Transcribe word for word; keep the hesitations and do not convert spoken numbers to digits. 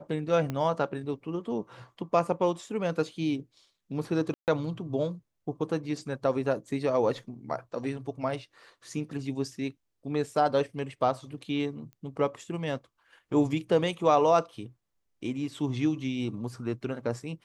aprendeu as notas, aprendeu tudo, tu, tu passa para outro instrumento. Acho que música eletrônica é muito bom por conta disso, né? Talvez a- seja, eu acho que ma- talvez um pouco mais simples de você começar a dar os primeiros passos do que no no próprio instrumento. Eu vi também que o Alok, ele surgiu de música eletrônica assim,